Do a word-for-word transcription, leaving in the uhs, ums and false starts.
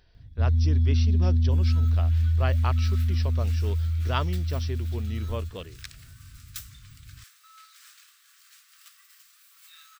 রাজ্যের বেশিরভাগ জনসংখ্যা প্রায় আটষট্টি শতাংশ গ্রামীণ চাষের উপর নির্ভর করে।